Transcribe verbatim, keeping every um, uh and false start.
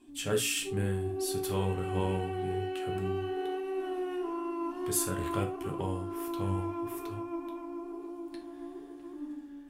چشم ستاره های کبود به سر قبر آفتاب افتاد.